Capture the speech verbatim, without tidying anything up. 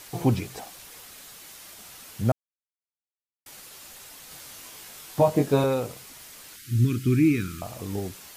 fugit. Poate că mărturia lui